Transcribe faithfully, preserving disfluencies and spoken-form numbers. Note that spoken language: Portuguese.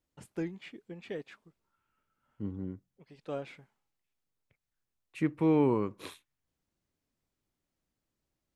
bastante antiético. Uhum. O que que tu acha? Tipo,